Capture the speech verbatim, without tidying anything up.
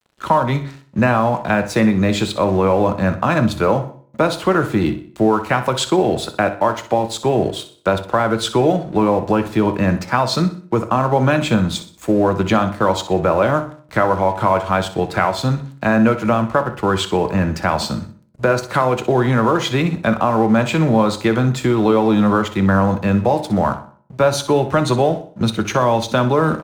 Carney, now at Saint Ignatius of Loyola in Iamsville. Best Twitter feed for Catholic schools at Archbald Schools. Best private school, Loyola Blakefield in Towson, with honorable mentions for the John Carroll School Bel Air, Coward Hall College High School Towson, and Notre Dame Preparatory School in Towson. Best college or university, an honorable mention was given to Loyola University Maryland in Baltimore. Best school principal, Mister Charles Stembler